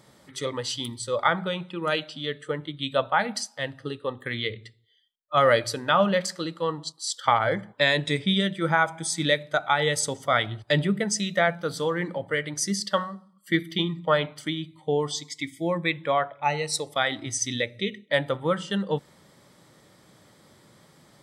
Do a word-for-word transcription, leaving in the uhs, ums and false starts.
virtual machine. So I'm going to write here twenty gigabytes and click on create. Alright, so now let's click on start, and here you have to select the I S O file, and you can see that the Zorin operating system fifteen point three core sixty-four bit dot I S O file is selected, and the version of